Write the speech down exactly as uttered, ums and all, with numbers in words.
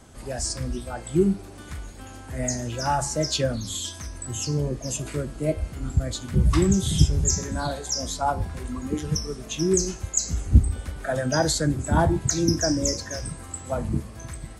criação de Wagyu é, já há sete anos. Eu sou consultor técnico na parte de bovinos, sou veterinário responsável pelo manejo reprodutivo, calendário sanitário e clínica médica Wagyu.